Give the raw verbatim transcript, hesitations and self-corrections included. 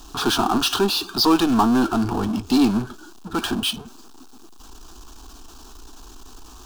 Frischer Anstrich soll den Mangel an neuen Ideen übertünchen.